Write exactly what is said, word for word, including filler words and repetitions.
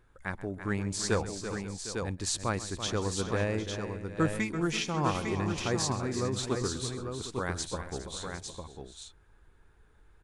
apple green silk, and despite the chill of the day, her feet were shod in enticingly low slippers with brass buckles.